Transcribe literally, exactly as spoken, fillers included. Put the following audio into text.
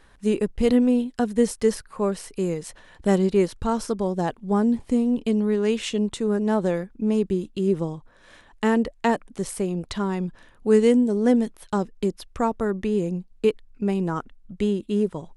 The epitome of this discourse is that it is possible that one thing in relation to another may be evil, and at the same time, within the limits of its proper being, it may not be evil.